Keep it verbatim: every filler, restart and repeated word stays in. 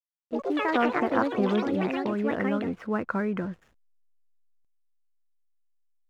Stores set up tables in its foyer along its wide corridors.